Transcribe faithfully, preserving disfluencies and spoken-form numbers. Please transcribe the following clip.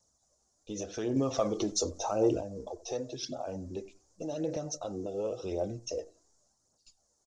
Diese Filme vermitteln zum Teil einen authentischen Einblick in eine ganz andere Realität.